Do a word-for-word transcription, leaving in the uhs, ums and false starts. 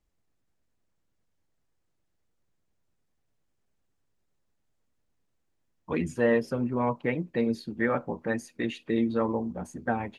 Pois é, São João aqui é intenso, viu? Acontece festejos ao longo da cidade.